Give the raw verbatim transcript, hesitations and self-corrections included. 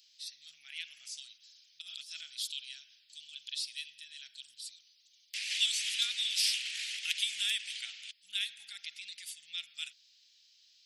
señor Mariano Rajoy va a pasar a la historia como el presidente de la corrupción. Hoy juzgamos aquí una época, una época que tiene que formar parte